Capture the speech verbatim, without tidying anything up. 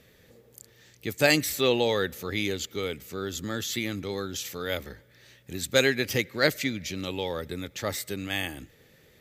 Give thanks to the Lord, for he is good, for his mercy endures forever. It is better to take refuge in the Lord than to trust in man.